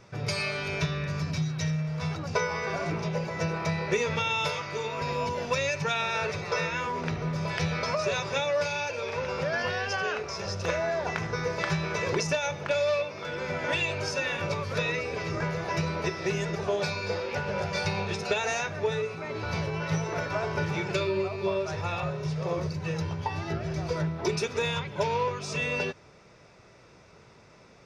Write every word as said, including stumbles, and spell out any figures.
Me and my uncle went riding down South Colorado, West Texas town. We stopped over in Santa Fe, it being the fourth, just about halfway. You know it was the hottest part of the day. We took them horses